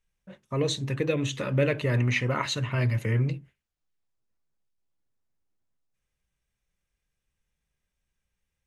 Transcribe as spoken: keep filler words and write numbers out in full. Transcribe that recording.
خلاص انت كده مستقبلك يعني مش هيبقى احسن حاجة، فاهمني؟